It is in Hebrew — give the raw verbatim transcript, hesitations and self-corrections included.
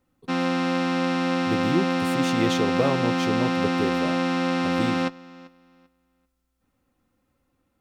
בדיוק כפי שיש ארבע עונות שונות בטבע, אביב,